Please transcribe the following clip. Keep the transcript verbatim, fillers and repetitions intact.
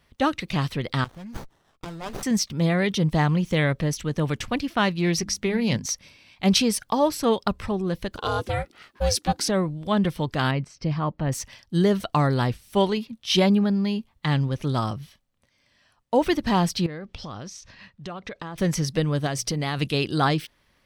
Doctor Catherine Athans, a licensed marriage and family therapist with over twenty-five years' experience. And she is also a prolific author whose books are wonderful guides to help us live our life fully, genuinely, and with love. Over the past year plus, Doctor Athans has been with us to navigate life